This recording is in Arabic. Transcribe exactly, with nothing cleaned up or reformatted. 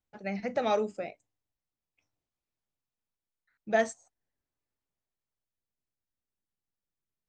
يعني حتة معروفة يعني. بس